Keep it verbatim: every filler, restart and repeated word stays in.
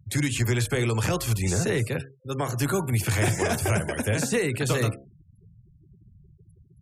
tuurtje willen spelen om geld te verdienen. Zeker. Dat mag natuurlijk ook niet vergeten worden op de vrijmarkt, hè? Zeker, dat, zeker. Dat,